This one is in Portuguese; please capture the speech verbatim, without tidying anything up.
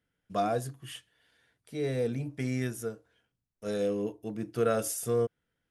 básicos, que é limpeza, é, o- obturação,